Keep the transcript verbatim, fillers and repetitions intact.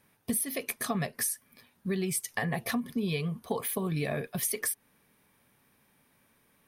Pacific Comics released an accompanying portfolio of six